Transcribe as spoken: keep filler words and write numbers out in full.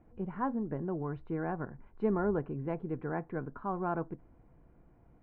It hasn't been the worst year ever. Jim Ehrlich, executive director of the Colorado